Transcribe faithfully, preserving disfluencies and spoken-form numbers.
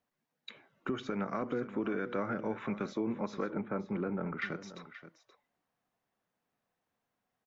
Durch seine Arbeit wurde er daher auch von Personen aus weit entfernten Ländern geschätzt.